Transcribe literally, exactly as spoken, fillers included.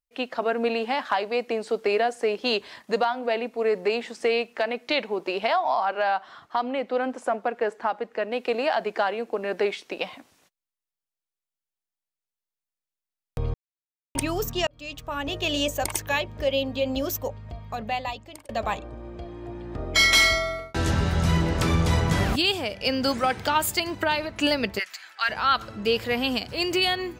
की खबर मिली है। हाईवे तीन सौ तेरह से ही दिबांग वैली पूरे देश से कनेक्टेड होती है और हमने तुरंत संपर्क स्थापित करने के लिए अधिकारियों को निर्देश दिए हैं। न्यूज़ की अपडेट पाने के लिए सब्सक्राइब करें इंडियन न्यूज़ को और बेल आइकन को दबाएं। ये है इंदू ब्रॉडकास्टिंग प्राइवेट लिमिटेड और आप देख रहे हैं इंडियन